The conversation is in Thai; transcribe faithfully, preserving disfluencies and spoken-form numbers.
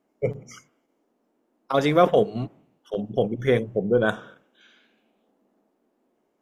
เอาจริงว่าผมผมผมมีเพลงผมด้วยนะ